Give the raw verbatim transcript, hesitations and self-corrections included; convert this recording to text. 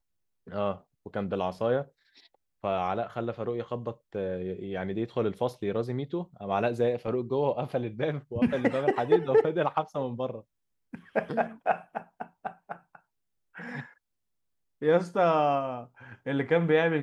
اه وكان بالعصايه. فعلاء خلى فاروق يخبط، آه، يعني دي يدخل الفصل يرازي ميتو، قام علاء زي فاروق جوه وقفل الباب وقفل الباب الحديد وفضل حبسه من بره. يا اسطى اللي كان بيعمل